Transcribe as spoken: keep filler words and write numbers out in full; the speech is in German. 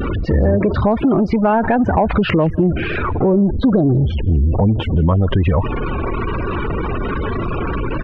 äh, getroffen und sie war ganz aufgeschlossen und zugänglich. Und wir machen natürlich auch